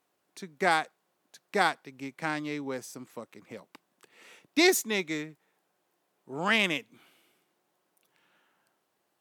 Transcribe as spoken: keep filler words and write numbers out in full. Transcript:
to got to got to get Kanye West some fucking help. This nigga ran it.